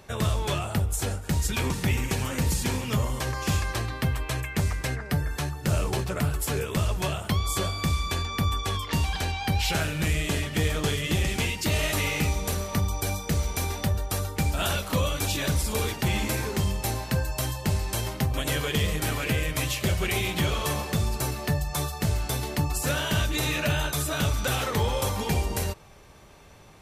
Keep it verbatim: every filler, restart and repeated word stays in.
Целоваться с любимой всю ночь, до утра целоваться. Шальные белые метели окончат свой пир. Мне время, времечко придет собираться в дорогу.